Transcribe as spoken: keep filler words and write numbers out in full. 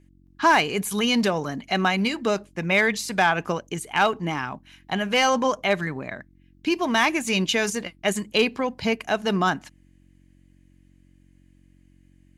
Hi, it's Lian Dolan, and my new book, The Marriage Sabbatical, is out now and available everywhere. People magazine chose it as an April pick of the month.